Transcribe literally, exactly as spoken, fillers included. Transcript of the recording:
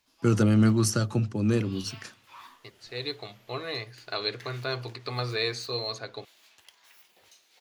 pero también me gusta componer música. ¿En serio compones? A ver, cuéntame un poquito más de eso. O sea, ¿cómo